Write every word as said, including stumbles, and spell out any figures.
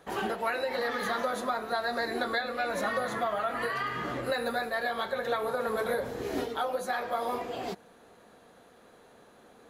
இந்த குழந்தைகள் எப்படி சந்தோஷமாக இருந்தால் அதே மாதிரி இன்னும் மேலும் மேலும் சந்தோஷமாக வளர்ந்து இன்னும் இந்த மாதிரி நிறைய மக்களுக்கெல்லாம் உதவணும் என்று அவங்க சார்பாகவும்